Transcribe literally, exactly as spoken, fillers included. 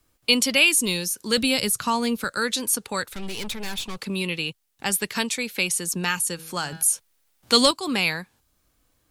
In today's news, Libya is calling for urgent support from the international community as the country faces massive floods. The local mayor,